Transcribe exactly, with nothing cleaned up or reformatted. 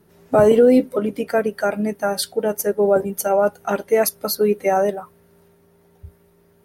Badirudi politikari karneta eskuratzeko baldintza bat arteaz paso egitea dela.